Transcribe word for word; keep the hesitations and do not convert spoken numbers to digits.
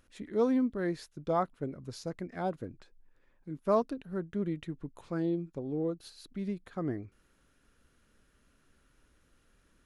She early embraced the doctrine of the Second Advent, and felt it her duty to proclaim the Lord's speedy coming.